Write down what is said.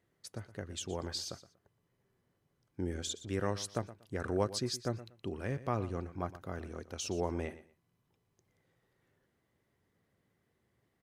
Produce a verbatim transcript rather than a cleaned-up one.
kävi Suomessa. Myös Virosta ja Ruotsista tulee paljon matkailijoita Suomeen.